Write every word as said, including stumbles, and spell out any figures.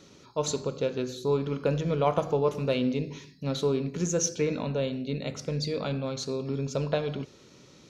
of superchargers, so it will consume a lot of power from the engine, uh, so increase the strain on the engine, expensive and noise. So during some time it will